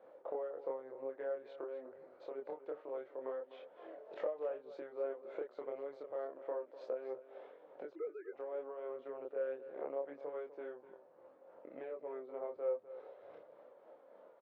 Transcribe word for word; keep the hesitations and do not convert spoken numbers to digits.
quiet time, like early spring, so they booked their flight for March. The travel agency was able to fix up a nice apartment for them to stay in. This means they could drive around during the day and not be tied to meal times in a hotel.